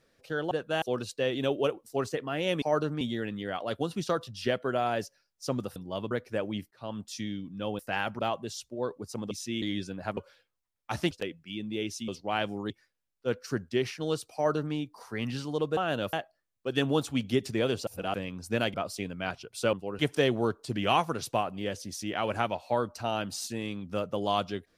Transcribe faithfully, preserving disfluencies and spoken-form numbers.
Carolina at that, Florida State, you know, what Florida State, Miami, part of me year in and year out. Like once we start to jeopardize some of the love that we've come to know and fab about this sport with some of the series and have, I think they be in the A C C's rivalry. The traditionalist part of me cringes a little bit. I know that. But then once we get to the other side of things, then I get about seeing the matchup. So if they were to be offered a spot in the S E C, I would have a hard time seeing the the logic